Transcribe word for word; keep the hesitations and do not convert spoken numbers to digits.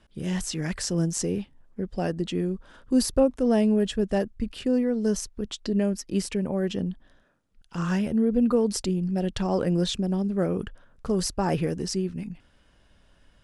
"Yes, your excellency," replied the Jew, who spoke the language with that peculiar lisp which denotes Eastern origin. "I and Reuben Goldstein met a tall Englishman on the road, close by here this evening."